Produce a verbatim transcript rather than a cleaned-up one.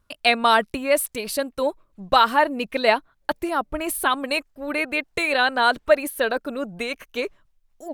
M R T S station ਤੋਂ ਬਾਹਰ ਨਿਕਲਿਆ ਅਤੇ ਆਪਣੇ ਸਾਹਮਣੇ ਕੂੜੇ ਦੇ ਢੇਰਾਂ ਨਾਲ ਭਰੀ ਸੜਕ ਨੂੰ ਦੇਖ ਕੇ ਉ